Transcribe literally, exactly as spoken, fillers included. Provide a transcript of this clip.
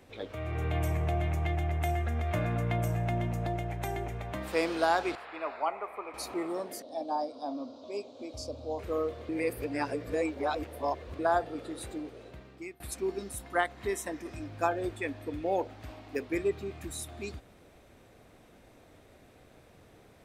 Right. FameLab, it's been a wonderful experience, and I am a big, big supporter of FameLab, which is to give students practice and to encourage and promote the ability to speak